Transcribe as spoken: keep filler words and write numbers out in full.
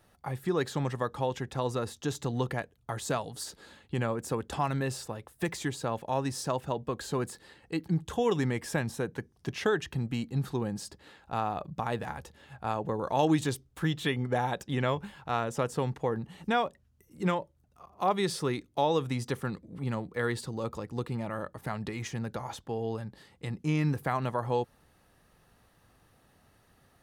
I feel like so much of our culture tells us just to look at ourselves. You know, it's so autonomous, like fix yourself, all these self-help books. So it's it totally makes sense that the, the church can be influenced uh, by that, uh, where we're always just preaching that, you know. Uh, so that's so important. Now, you know, obviously, all of these different, you know, areas to look, like looking at our, our foundation, the gospel, and, and in the fountain of our hope.